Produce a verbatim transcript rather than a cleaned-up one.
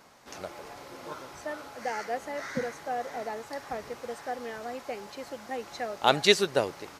Sir Dadasaheb पुरस्कार दादासाहेब फाळके पुरस्कार मिळावा ही त्यांची सुद्धा इच्छा होती. आमची सुद्धा होती.